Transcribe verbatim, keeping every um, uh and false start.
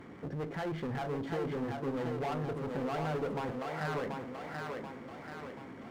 Vacation, having children has been a wonderful thing. I know that my parents